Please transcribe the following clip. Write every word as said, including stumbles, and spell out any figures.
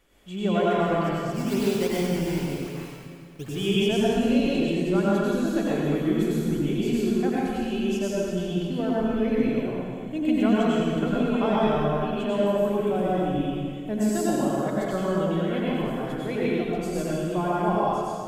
G Electronics is U H N. The Z eight seventeen A is designed specifically for use with the Yaesu F T eight seventeen Q R B radio in conjunction with Tokyo High-Power H L forty-five B and similar external linear amplifiers rated up to seventy-five watts.